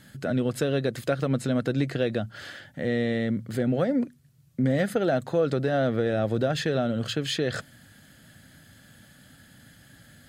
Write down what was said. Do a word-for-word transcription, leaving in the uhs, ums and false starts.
אני רוצה רגע, תפתח את המצלמה, תדליק רגע. והם רואים מעבר להכל, אתה יודע, והעבודה שלנו, אני חושב ש...